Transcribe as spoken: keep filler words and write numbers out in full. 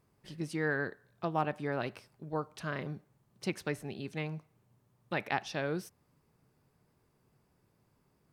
because you're a lot of your like work time takes place in the evening, like at shows.